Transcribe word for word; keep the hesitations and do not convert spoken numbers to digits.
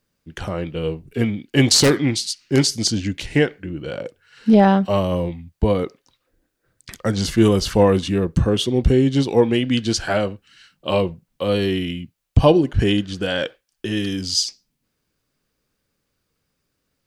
kind of, in, in certain instances, you can't do that. Yeah. Um, but I just feel as far as your personal pages, or maybe just have a, a public page that is